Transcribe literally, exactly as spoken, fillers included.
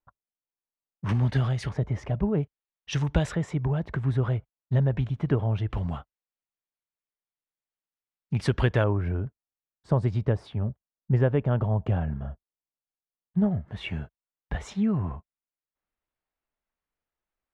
Vous monterez sur cet escabeau et je vous passerai ces boîtes que vous aurez l'amabilité de ranger pour moi. » Il se prêta au jeu, sans hésitation, mais avec un grand calme. « Non, monsieur, pas si haut. »